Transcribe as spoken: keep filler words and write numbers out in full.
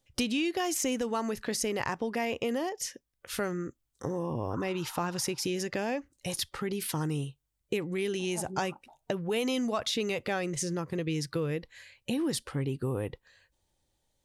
Did you guys see the one with Christina Applegate in it from, oh, maybe five or six years ago? It's pretty funny. It really is. I, I went in watching it going, this is not going to be as good. It was pretty good.